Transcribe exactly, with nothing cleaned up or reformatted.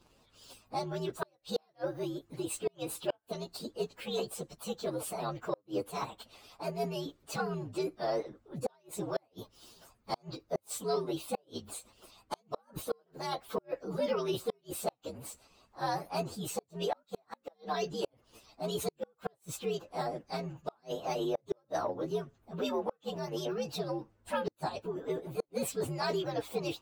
And when you play a piano, the, the string is struck and it, it creates a particular sound called the attack. And then the tone di uh, dies away and uh, slowly fades. And Bob thought of that for literally thirty seconds. Uh, and he said to me, okay, I've got an idea. And he said, go across the street uh, and buy a uh, doorbell, will you? And we were working on the original prototype. This was not even a finished